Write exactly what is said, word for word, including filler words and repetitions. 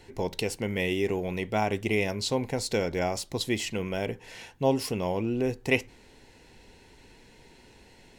Podcast med mig, Ronny Berggren, som kan stödjas på Swish-nummer noll sju noll tre